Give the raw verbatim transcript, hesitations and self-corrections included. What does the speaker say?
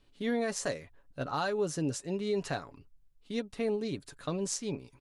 Hearing I say that I was in this Indian town, he obtained leave to come and see me.